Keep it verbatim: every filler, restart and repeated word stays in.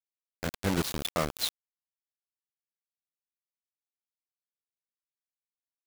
henderson sons